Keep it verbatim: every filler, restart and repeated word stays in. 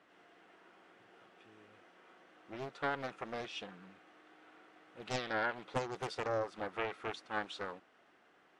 Real-time information. Again, I haven't played with this at all. It's my very first time, so